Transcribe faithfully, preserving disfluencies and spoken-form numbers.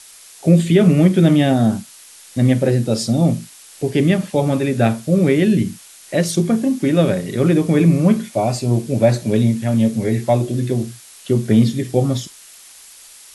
confia muito na minha, na minha apresentação, porque minha forma de lidar com ele é super tranquila, velho. Eu lido com ele muito fácil, eu converso com ele, em reunião com ele, falo tudo que eu, que eu penso de forma